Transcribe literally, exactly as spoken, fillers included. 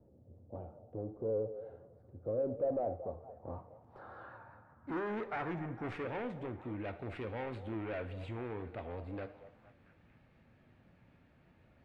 Voilà, donc euh, c'est quand même pas mal, quoi. Voilà. Et arrive une conférence, donc euh, la conférence de la vision euh, par ordinateur.